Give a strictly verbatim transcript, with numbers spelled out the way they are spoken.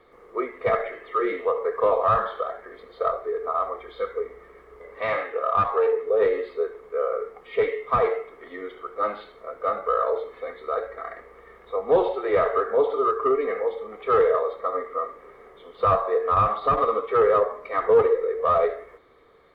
We captured three what they call arms factories in South Vietnam, which are simply hand-operated uh, lathes that uh, shape pipe to be used for guns, uh, gun barrels and things of that kind. So most of the effort, most of the recruiting, and most of the material is coming from, from South Vietnam. Some of the material from Cambodia they buy